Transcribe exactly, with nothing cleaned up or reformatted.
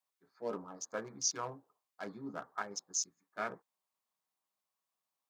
que forma esta división ayuda a especificar